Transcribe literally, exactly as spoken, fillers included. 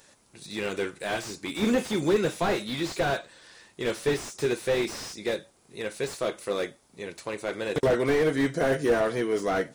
you know, their asses beat. Even if you win the fight, you just got, you know, fist to the face. You got, you know, fist fucked for like, you know, twenty-five minutes. Like when they interviewed Pacquiao, he was like,